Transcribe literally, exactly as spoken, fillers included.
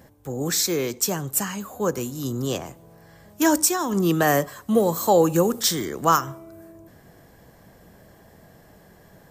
不是降灾祸的意念，要叫你们末后有指望。